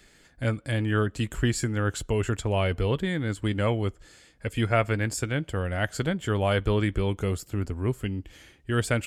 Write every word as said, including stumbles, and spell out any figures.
and and you're decreasing their exposure to liability. And as we know, with if you have an incident or an accident, your liability bill goes through the roof, and you're essentially